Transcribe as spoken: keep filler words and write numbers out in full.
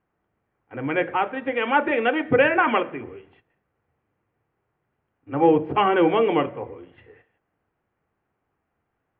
અને મને ખાતરી છે કે એમાંથી એક નવી પ્રેરણા મળતી હોય છે, નવો ઉત્સાહ અને ઉમંગ મળતો હોય છે.